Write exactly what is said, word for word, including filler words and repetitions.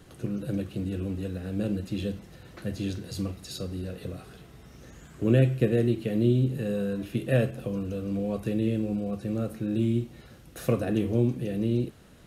قتلوا الاماكن ديالهم ديال العمل نتيجه نتيجه الازمه الاقتصاديه الى اخره. هناك كذلك يعني الفئات او المواطنين والمواطنات اللي تفرض عليهم يعني